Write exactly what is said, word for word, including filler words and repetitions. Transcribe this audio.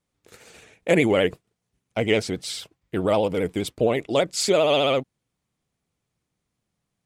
Anyway, I guess it's irrelevant at this point. Let's uh,